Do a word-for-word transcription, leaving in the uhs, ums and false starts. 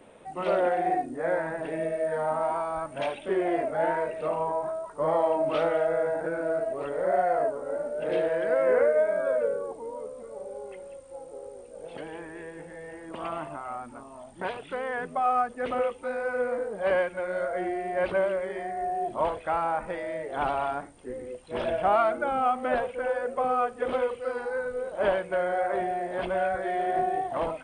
Mời nhé một tí mẹ cho con mẹ mẹ sẽ ba cho nó tê nơi nơi họ ca hay à cha na mẹ sẽ ba cho nó tê nơi nơi